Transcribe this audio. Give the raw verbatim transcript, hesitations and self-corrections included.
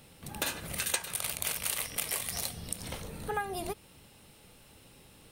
இப்போ நாங்கள் இது